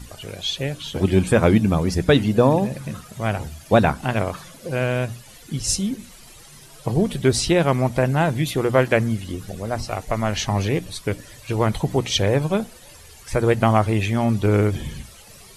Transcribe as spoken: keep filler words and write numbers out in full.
Alors, je la cherche. Vous devez le faire à une main, oui, c'est pas évident. Voilà. Voilà. Alors, euh, ici, route de Sierra Montana vue sur le Val d'Anivier. Bon, voilà, ça a pas mal changé parce que je vois un troupeau de chèvres. Ça doit être dans la région de